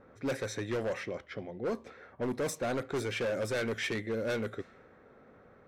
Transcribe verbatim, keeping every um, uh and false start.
letesz egy javaslatcsomagot, amit aztán a közös az elnökség elnökök